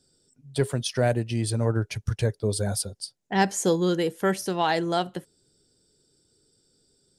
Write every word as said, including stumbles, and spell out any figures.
different strategies in order to protect those assets? Absolutely. First of all, I love the